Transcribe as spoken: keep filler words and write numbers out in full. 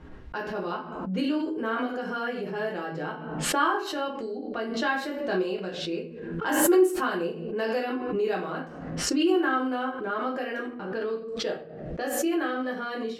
अथवा दिलु नामकः यः राजा सा श पू पञ्चाशत् तमे वर्षे अस्मिन् स्थाने नगरं निरमात्, स्वीयनाम्ना नामकरणम् अकरोत् च। तस्य नाम्नः